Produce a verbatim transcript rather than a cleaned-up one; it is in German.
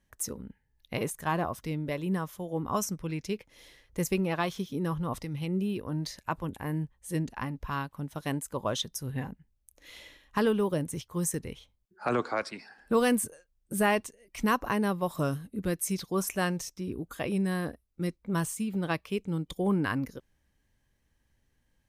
Aktion. Er ist gerade auf dem Berliner Forum Außenpolitik, deswegen erreiche ich ihn auch nur auf dem Handy und ab und an sind ein paar Konferenzgeräusche zu hören. Hallo Lorenz, ich grüße dich. Hallo Kathi. Lorenz, seit knapp einer Woche überzieht Russland die Ukraine mit massiven Raketen- und Drohnenangriffen.